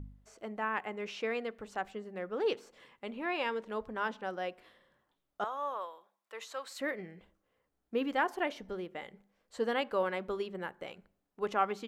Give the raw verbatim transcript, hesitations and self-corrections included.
and that, and they're sharing their perceptions and their beliefs. And here I am with an open ajna, like, oh, they're so certain. Maybe that's what I should believe in. So then I go and I believe in that thing, which obviously